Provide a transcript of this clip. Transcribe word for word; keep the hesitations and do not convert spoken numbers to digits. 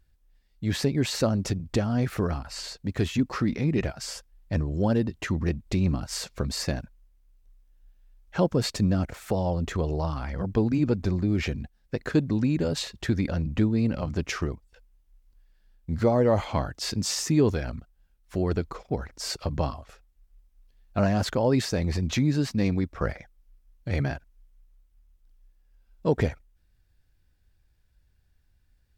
You sent your Son to die for us because you created us and wanted to redeem us from sin. Help us to not fall into a lie or believe a delusion that could lead us to the undoing of the truth. Guard our hearts and seal them for the courts above. And I ask all these things in Jesus' name we pray. Amen. Okay.